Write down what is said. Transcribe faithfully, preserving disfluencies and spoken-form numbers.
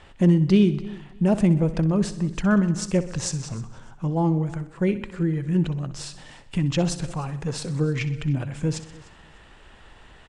and indeed nothing but the most determined skepticism, along with a great degree of indolence, can justify this aversion to metaphysics.